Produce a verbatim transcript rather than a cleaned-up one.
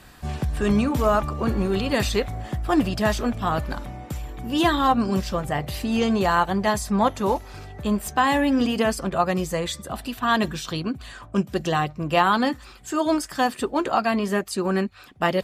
für New Work und New Leadership von Witasch und Partner. Wir haben uns schon seit vielen Jahren das Motto Inspiring Leaders und Organizations auf die Fahne geschrieben und begleiten gerne Führungskräfte und Organisationen bei der